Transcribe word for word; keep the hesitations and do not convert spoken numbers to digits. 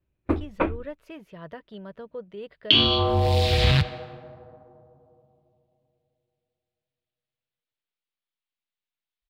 कि जरूरत से ज्यादा कीमतों को देखकर